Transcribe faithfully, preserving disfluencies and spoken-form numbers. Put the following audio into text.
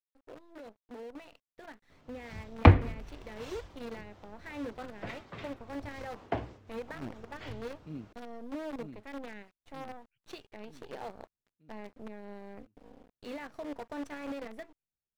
cũng được bố mẹ, tức là nhà nhà nhà chị đấy thì là có hai người con gái, không có con trai đâu. Thế bác ừ. bác ấy ừ. uh, mua một ừ. cái căn nhà cho chị đấy chị ở, và uh, ý là không có con trai nên là rất